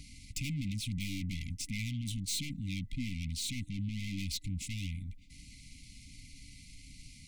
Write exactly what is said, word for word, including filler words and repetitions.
Ten minutes would thereabouts, the animals would certainly appear in a circle more or less confined.